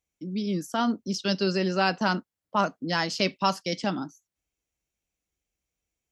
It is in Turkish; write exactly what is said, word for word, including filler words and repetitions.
bir insan İsmet Özel'i zaten pa- yani şey pas geçemez.